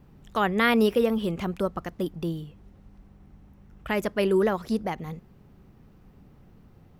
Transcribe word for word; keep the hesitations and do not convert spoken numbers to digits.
ก่อนหน้านี้ก็ยังเห็นทำตัวปกติดีใครจะไปรู้เราคิดแบบนั้น